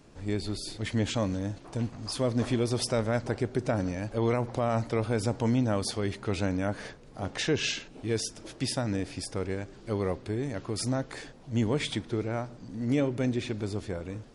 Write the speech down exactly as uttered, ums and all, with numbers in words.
Jezus uśmieszony, ten sławny filozof stawia takie pytanie. Europa trochę zapomina o swoich korzeniach, a krzyż jest wpisany w historię Europy jako znak miłości, która nie obędzie się bez ofiary.